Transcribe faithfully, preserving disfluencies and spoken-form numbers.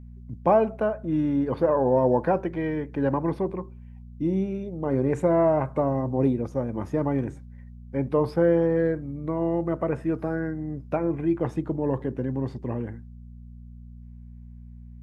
palta y, o sea, o aguacate que, que llamamos nosotros, y mayonesa hasta morir, o sea, demasiada mayonesa. Entonces, no me ha parecido tan, tan rico así como los que tenemos nosotros allá.